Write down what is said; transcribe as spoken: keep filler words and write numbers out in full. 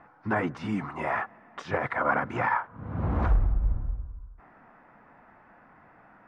Найди мне Джека Воробья.